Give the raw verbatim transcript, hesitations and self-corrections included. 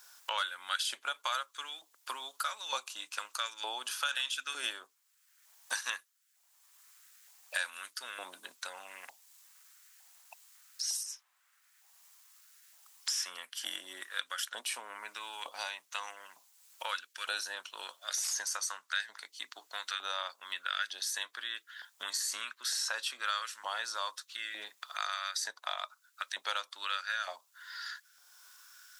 Olha, mas te prepara pro, pro calor aqui, que é um calor diferente do Rio. É muito úmido, então... Sim, aqui é bastante úmido, então... Olha, por exemplo, a sensação térmica aqui, por conta da umidade, é sempre uns cinco, sete graus mais alto que a, a, a temperatura real.